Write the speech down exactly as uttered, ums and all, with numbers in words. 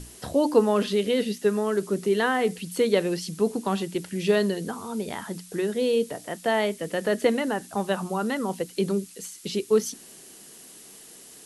trop comment gérer justement le côté-là et puis tu sais, il y avait aussi beaucoup quand j'étais plus jeune, heu: «Non mais arrête de pleurer, ta ta ta et ta ta ta», tu sais même av envers moi-même en fait et donc c j'ai aussi